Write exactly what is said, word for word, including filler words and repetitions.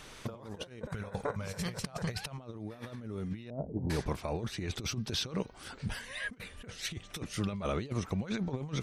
No lo sé, pero me, esta, esta madrugada me lo envía y digo, por favor, si esto es un tesoro, si esto es una maravilla, pues como ese podemos